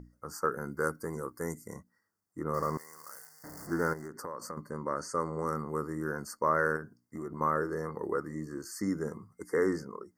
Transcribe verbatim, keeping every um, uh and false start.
a certain depth in your thinking. You know what I mean? Like, you're going to get taught something by someone, whether you're inspired, you admire them, or whether you just see them occasionally.